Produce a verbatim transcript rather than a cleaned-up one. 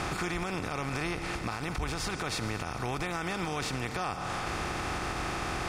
그림은 여러분들이 많이 보셨을 것입니다. 로댕하면 무엇입니까?